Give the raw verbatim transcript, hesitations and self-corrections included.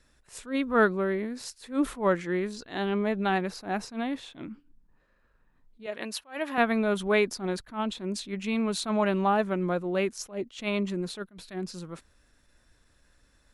three burglaries, two forgeries, and a midnight assassination. Yet, in spite of having those weights on his conscience, Eugene was somewhat enlivened by the late slight change in the circumstances of a